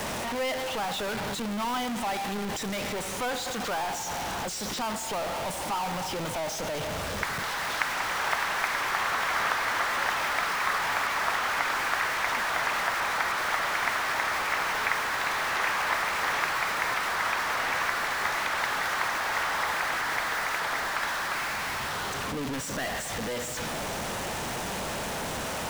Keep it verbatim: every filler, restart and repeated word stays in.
great pleasure to now invite you to make your first address as the Chancellor of Falmouth University. Need respects for this.